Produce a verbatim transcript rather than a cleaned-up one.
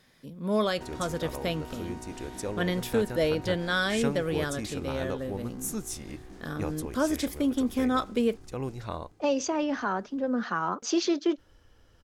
more like positive thinking, when in truth they deny the reality they are living. Um, positive thinking cannot be... 哎，夏雨好，听众们好，其实就